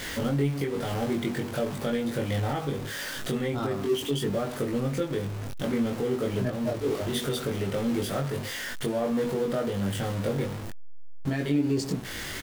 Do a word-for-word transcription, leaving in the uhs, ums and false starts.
ना देख के बताना कि टिकट का अरेंज कर लेना आप। तो मैं एक बार दोस्तों से बात कर लूँ, मतलब अभी मैं कॉल कर लेता हूँ, तो डिस्कस कर लेता हूँ उनके साथ, तो आप मेरे को बता देना शाम तक। मैं लिस्ट